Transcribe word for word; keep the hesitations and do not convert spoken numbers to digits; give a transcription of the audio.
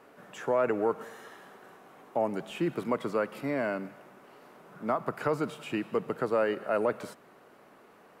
try to work on the cheap as much as I can, not because it's cheap, but because I, I like to